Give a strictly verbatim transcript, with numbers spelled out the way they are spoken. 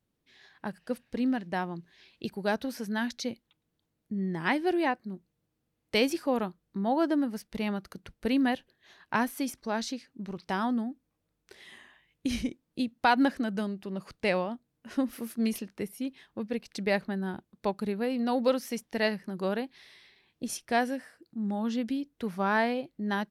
а какъв пример давам. И когато осъзнах, че най-вероятно тези хора могат да ме възприемат като пример, аз се изплаших брутално и, и паднах на дъното на хотела в мислите си, въпреки че бяхме на покрива и много бързо се изстрелях нагоре и си казах, може би това е начин